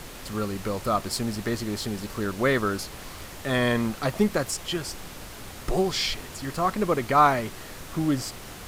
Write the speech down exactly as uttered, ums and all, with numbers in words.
it's really built up as soon as he basically as soon as he cleared waivers. And I think that's just bullshit. You're talking about a guy who is